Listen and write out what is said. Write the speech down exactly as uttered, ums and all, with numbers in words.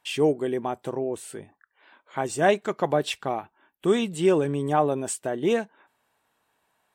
щёгали матросы. Хозяйка кабачка то и дело меняла на столе